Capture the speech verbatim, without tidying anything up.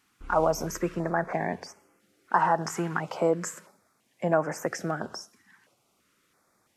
I wasn't speaking to my parents. I hadn't seen my kids in over six months.